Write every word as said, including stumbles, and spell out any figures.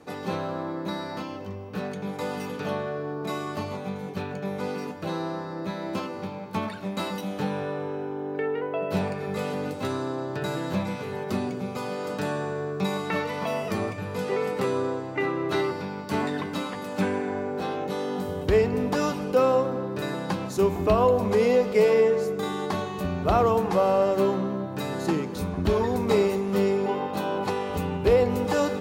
Wenn du da so vor mir gehst, warum, warum siehst du mich nicht? Wenn du